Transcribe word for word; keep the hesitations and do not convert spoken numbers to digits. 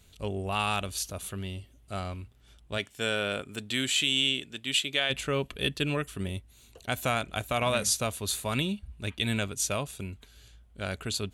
a lot of stuff for me. Um, like the the douchey the douchey guy trope, it didn't work for me. I thought I thought all that stuff was funny, like in and of itself, and uh, Chris